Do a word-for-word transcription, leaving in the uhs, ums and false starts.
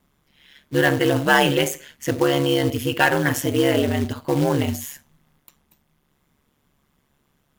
Durante los bailes se pueden identificar una serie de elementos comunes.